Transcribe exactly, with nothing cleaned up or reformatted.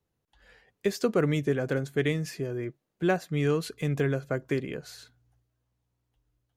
Esto permite la transferencia de plásmidos entre las bacterias.